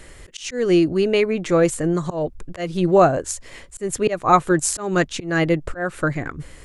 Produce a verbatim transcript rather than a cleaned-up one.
Surely we may rejoice in the hope that he was, since we have offered so much united prayer for him.